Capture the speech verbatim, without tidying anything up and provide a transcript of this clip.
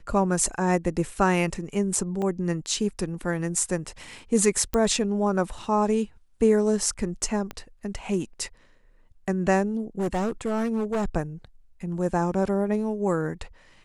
Comus eyed the defiant and insubordinate chieftain for an instant, his expression one of haughty, fearless contempt and hate. And then, without drawing a weapon, and without uttering a word,